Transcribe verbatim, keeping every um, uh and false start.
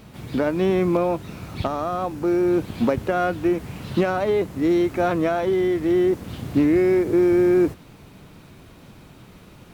Gani mau abu baca di nyai di kan nyai di ye